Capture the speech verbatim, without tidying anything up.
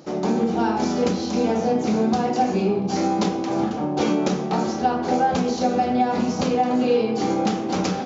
Dwadzieścia razy my tagi abstraktowanie się lenia i sirangi